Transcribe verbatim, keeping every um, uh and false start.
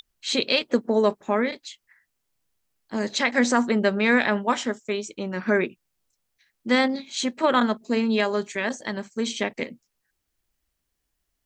She ate the bowl of porridge, uh, checked herself in the mirror, and washed her face in a hurry. Then she put on a plain yellow dress and a fleece jacket.